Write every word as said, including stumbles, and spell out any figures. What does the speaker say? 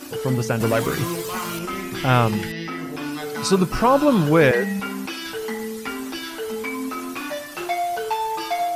from the standard library. Um, so the problem with